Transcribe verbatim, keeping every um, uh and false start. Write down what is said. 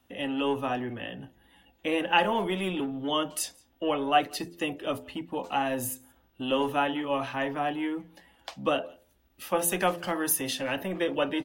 and low-value men. And I don't really want or like to think of people as low value or high value, but for the sake of conversation, I think that what they